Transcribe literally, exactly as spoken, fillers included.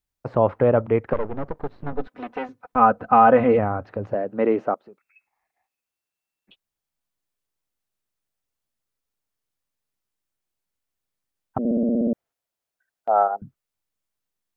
Software update करोगे ना तो कुछ ना कुछ ग्लिचेस आ, आ रहे हैं आजकल शायद मेरे हिसाब से। हाँ